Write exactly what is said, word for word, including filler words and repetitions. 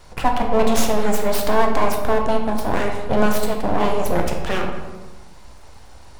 Crooked magician has restored thy poor people's life. You must take away his magic power.